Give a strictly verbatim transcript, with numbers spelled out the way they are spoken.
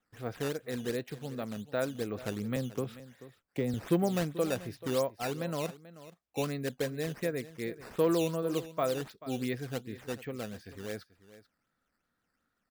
satisfacer el derecho fundamental de los alimentos que en su momento le asistió al menor, con independencia de que solo uno de los padres hubiese satisfecho las necesidades